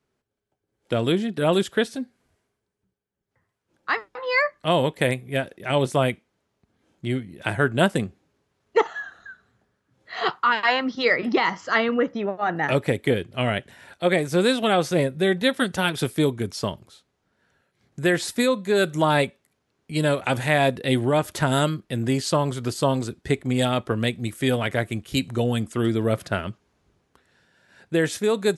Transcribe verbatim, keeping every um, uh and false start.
Did I lose you? Did I lose Kristen? I'm here. Oh, okay. Yeah, I was like, you. I heard nothing. I am here. Yes, I am with you on that. Okay, good. All right. Okay, so this is what I was saying. There are different types of feel-good songs. There's feel-good like, you know, I've had a rough time, and these songs are the songs that pick me up or make me feel like I can keep going through the rough time. There's feel-good